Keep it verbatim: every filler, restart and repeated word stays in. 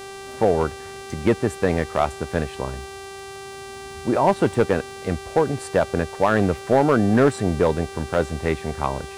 forward to get this thing across the finish line. We also took an important step in acquiring the former nursing building from Presentation College.